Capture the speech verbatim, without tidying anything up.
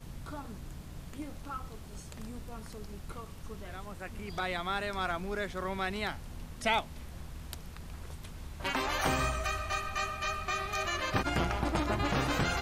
Estamos aquí, Baia Mare, Maramuresh, Rumanía. Chao.